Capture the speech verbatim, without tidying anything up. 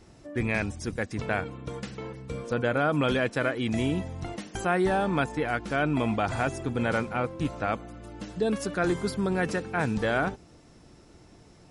dengan sukacita. Saudara, melalui acara ini, saya masih akan membahas kebenaran Alkitab dan sekaligus mengajak Anda